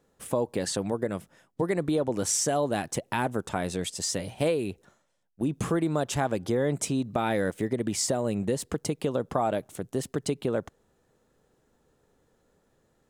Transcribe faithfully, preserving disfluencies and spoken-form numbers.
focus, and we're going to we're going to be able to sell that to advertisers to say, hey, we pretty much have a guaranteed buyer if you're going to be selling this particular product for this particular